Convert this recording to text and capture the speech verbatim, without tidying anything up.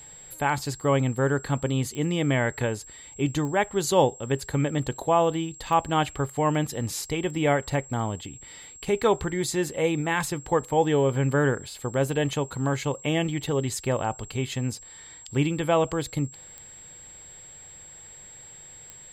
fastest growing inverter companies in the Americas, a direct result of its commitment to quality, top-notch performance, and state-of-the-art technology. Kaco produces a massive portfolio of inverters for residential, commercial, and utility-scale applications. Leading developers can